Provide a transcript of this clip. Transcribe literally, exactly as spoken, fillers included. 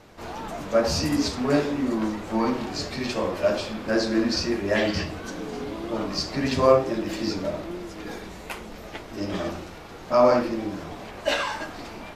But see, it's when you go into the spiritual, that, that's when you see reality on the spiritual and the physical. You know, how are you feeling now?